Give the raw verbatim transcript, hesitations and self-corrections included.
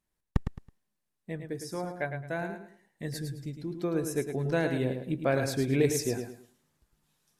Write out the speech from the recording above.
Empezó a cantar en su instituto de secundaria y para su iglesia.